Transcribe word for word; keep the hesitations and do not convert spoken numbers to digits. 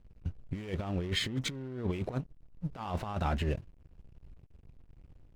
岳刚为时之为官，大发达之人。